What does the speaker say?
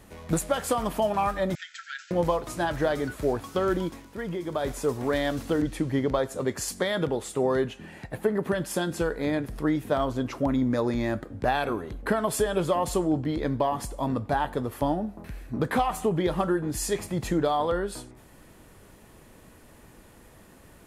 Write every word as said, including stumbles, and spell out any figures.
The specs on the phone aren't anything to write home about. Snapdragon four thirty, three gigabytes of RAM, thirty-two gigabytes of expandable storage, a fingerprint sensor, and three thousand twenty milliamp battery. Colonel Sanders also will be embossed on the back of the phone. The cost will be one hundred sixty-two dollars.